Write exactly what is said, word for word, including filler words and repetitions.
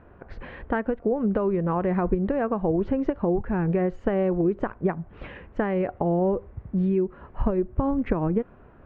但係佢估唔到原來我哋後邊都有一個好清晰好強嘅社會責任，就係我要去幫助一